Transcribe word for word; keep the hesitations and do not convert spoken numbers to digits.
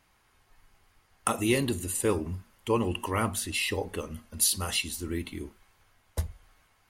At the end of the film, Donald grabs his shotgun and smashes the radio.